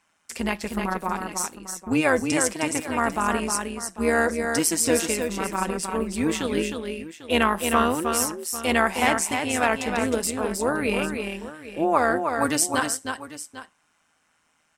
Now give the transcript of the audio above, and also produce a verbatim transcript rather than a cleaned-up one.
disconnected from our bodies. We are disconnected from our bodies. We are disassociated from our bodies. We're usually in our phones, in our heads, thinking about our to-do list, or worrying, or we're just not